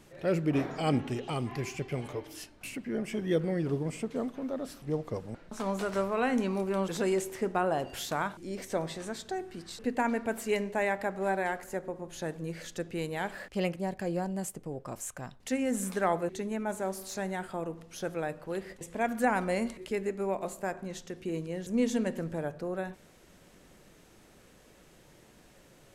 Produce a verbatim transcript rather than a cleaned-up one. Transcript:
Też byli anty, antyszczepionkowcy. Szczepiłem się jedną i drugą szczepionką, teraz białkową. Są zadowoleni, mówią, że jest chyba lepsza i chcą się zaszczepić. Pytamy pacjenta, jaka była reakcja po poprzednich szczepieniach. Pielęgniarka Joanna Stypułkowska. Czy jest zdrowy, czy nie ma zaostrzenia chorób przewlekłych. Sprawdzamy, kiedy było ostatnie szczepienie, zmierzymy temperaturę.